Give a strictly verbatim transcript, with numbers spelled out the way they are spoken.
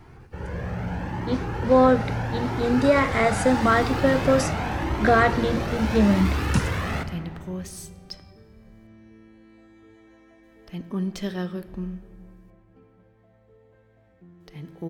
It worked in India as a multipurpose gardening implement. Deine Brust, dein unterer Rücken, dein